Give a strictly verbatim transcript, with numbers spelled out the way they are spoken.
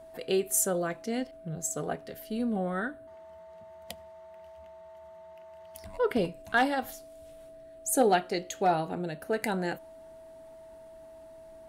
Eight selected. I'm going to select a few more. Okay, I have selected twelve. I'm going to click on that.